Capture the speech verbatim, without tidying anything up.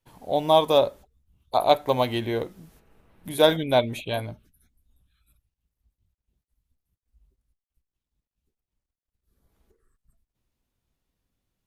Onlar da a- aklıma geliyor. Güzel günlermiş yani.